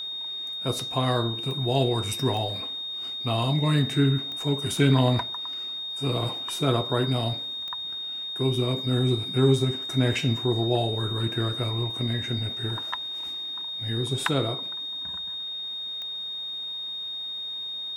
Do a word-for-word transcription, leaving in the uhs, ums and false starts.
That's the power that the wall wart is drawn. Now I'm going to focus in on the setup right now. Goes up, and there's a, there's a connection for the wall wart right there. I got a little connection up here. And here's the setup.